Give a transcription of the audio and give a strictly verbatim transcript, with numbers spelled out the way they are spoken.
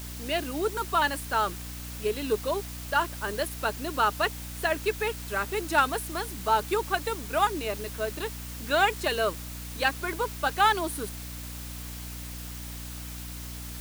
مےٚ روٗد نہٕ پانس تام ییٚلہ لوٗکو تتھ اندس پکنہٕ باپت سڑکہ پیٹھ ٹریفک جامس منٛز باقیو کھۄتہٕ برٛونٛہہ نیرنہٕ خٲطرٕ گٲڑۍ چلٲو یتھ پیٹھ بہٕ پکان اوسُس۔